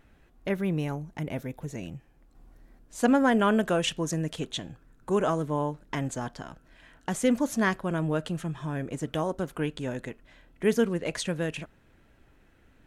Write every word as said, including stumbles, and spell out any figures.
every meal and every cuisine. Some of my non-negotiables in the kitchen: good olive oil and za'atar. A simple snack when I'm working from home is a dollop of Greek yogurt drizzled with extra virgin